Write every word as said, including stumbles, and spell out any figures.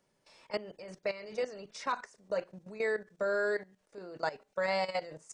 and his bandages, and he chucks like weird bird food, like bread and